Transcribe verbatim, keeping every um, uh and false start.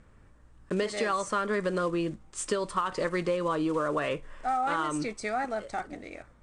I missed it you, is. Alessandra, even though we still talked every day while you were away. Oh, I um, missed you too. I love talking to you.